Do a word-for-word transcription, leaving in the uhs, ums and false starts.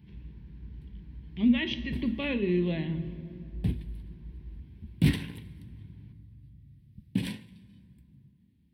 Значит, ты тупорылая.